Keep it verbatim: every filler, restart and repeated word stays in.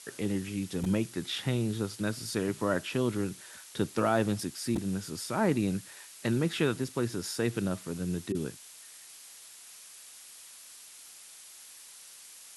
energy to make the change that's necessary for our children to thrive and succeed in this society, and and make sure that this place is safe enough for them to do it.